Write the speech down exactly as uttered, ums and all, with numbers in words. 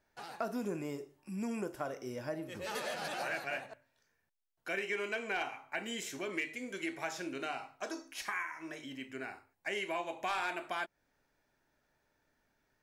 अदुनने नुंगना थारे ए हारिबदु फरे फरे करिगिनो नंगना अनि सुबा मीटिंग दुगी भाषण दुना अदु छांगना इरिबदुना आई बाव पान पान